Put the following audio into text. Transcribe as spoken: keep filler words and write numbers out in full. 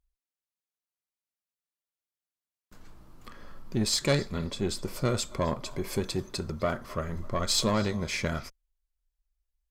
The escapement is the first part to be fitted to the back frame by sliding the shaft